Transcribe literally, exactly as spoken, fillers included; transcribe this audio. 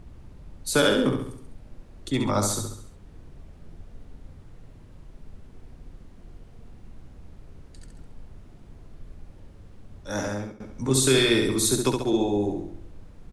Sério? Que massa. É, você, você tocou.